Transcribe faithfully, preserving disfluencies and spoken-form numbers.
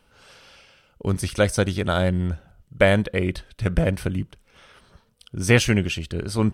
und sich gleichzeitig in einen Band-Aid der Band verliebt. Sehr schöne Geschichte. Ist so ein